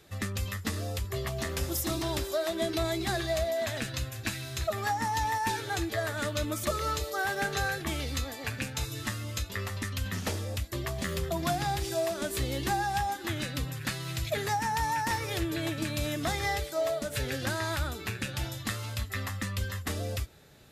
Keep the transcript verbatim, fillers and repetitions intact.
Musumu fane manyale we nanda we musumu fane mali we go silami ilayni maye go silami